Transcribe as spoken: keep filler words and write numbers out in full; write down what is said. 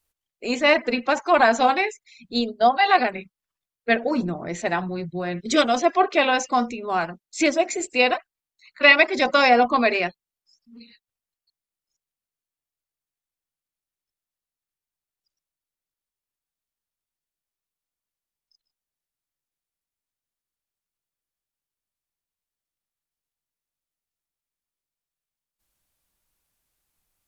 Hice de tripas corazones y no me la gané. Pero, uy, no, ese era muy bueno. Yo no sé por qué lo descontinuaron. Si eso existiera, créeme que yo todavía lo comería.